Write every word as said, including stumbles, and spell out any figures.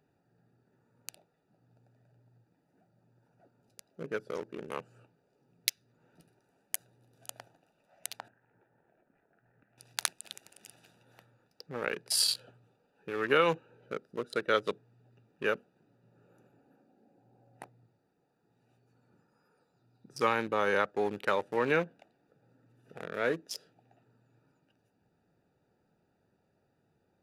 I guess that'll be enough. Alright, here we go. That looks like it has a, yep. Designed by Apple in California. Alright.